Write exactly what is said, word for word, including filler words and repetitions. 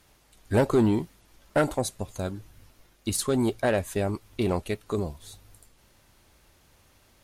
L'inconnu, intransportable, est soigné à la ferme et l'enquête commence.